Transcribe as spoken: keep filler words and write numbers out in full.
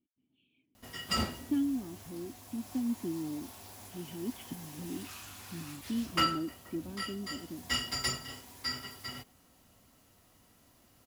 生話佢啲新字母係喺查理唔知有冇小巴經過度。